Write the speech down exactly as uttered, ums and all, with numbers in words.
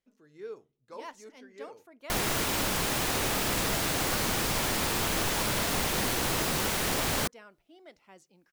for you. Go yes, future and you. Don't forget. Down payment has increased.